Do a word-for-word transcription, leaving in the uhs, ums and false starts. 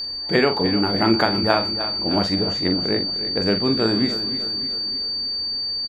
pero con una gran calidad, como ha sido siempre, desde el punto de vista